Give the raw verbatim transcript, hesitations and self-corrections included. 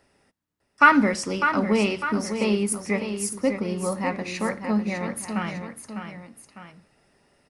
Conversely, Conversely, a wave whose phase drifts quickly will have a short coherence time.